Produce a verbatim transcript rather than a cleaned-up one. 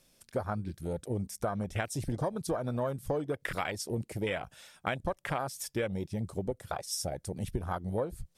gehandelt wird. Und damit herzlich willkommen zu einer neuen Folge Kreis und Quer, ein Podcast der Mediengruppe Kreiszeitung. Ich bin Hagen Wolf